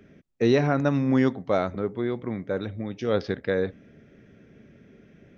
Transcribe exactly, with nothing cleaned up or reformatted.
Ellas andan muy ocupadas, no he podido preguntarles mucho acerca de